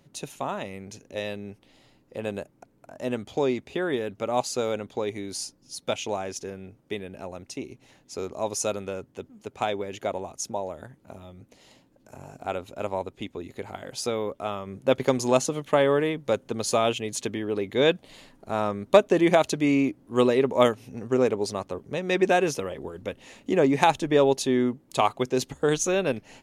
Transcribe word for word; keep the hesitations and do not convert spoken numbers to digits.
to find in in an an employee period, but also an employee who's specialized in being an L M T. So all of a sudden the the, the pie wedge got a lot smaller um, uh, out of out of all the people you could hire. So um, that becomes less of a priority, but the massage needs to be really good. Um, but they do have to be relatable, or relatable is not the, maybe that is the right word, but you know, you have to be able to talk with this person and